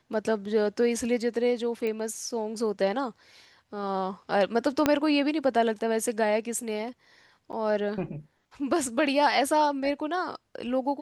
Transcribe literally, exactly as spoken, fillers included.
मतलब जो- तो इसलिए जितने जो फेमस सॉन्ग्स होते हैं ना, अ, और मतलब तो मेरे को ये भी नहीं पता लगता वैसे गाया किसने है। और बस बढ़िया ऐसा मेरे को ना, लोगों